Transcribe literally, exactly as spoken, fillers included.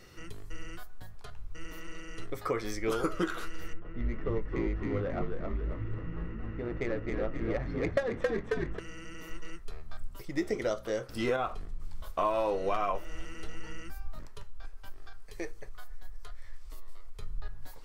Of course he's cool. You'd be cool too if you were there. You only take that thing off. Yeah. He did take it off there. Yeah. Oh wow.